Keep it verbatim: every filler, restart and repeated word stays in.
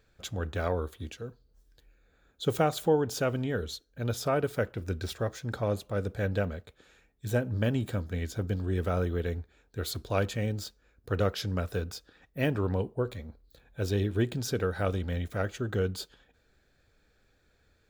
much more dour future. So fast forward seven years, and a side effect of the disruption caused by the pandemic is that many companies have been reevaluating their supply chains, production methods, and remote working as they reconsider how they manufacture goods.